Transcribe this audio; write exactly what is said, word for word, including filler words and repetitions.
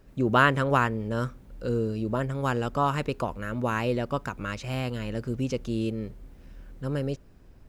อยู่บ้านทั้งวันเนาะเอออยู่บ้านทั้งวันแล้วก็ให้ไปกรอกน้ำไว้แล้วก็กลับมาแช่ไงแล้วคือพี่จะกินแล้วทำไมไม่